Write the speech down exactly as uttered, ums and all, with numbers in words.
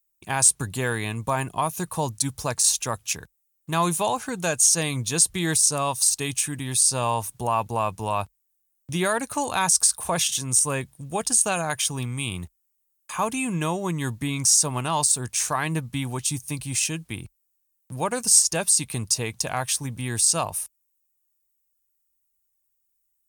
Aspergerian by an author called Duplex Structure. Now, we've all heard that saying, just be yourself, stay true to yourself, blah, blah, blah. The article asks questions like, what does that actually mean? How do you know when you're being someone else or trying to be what you think you should be? What are the steps you can take to actually be yourself?